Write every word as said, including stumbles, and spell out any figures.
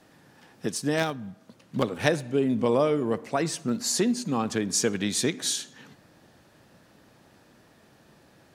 It's now, well, it has been below replacement since nineteen seventy-six.